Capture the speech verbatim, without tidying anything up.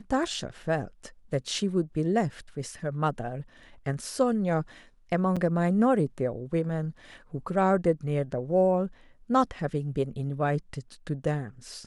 Natasha felt that she would be left with her mother and Sonia among a minority of women who crowded near the wall, not having been invited to dance.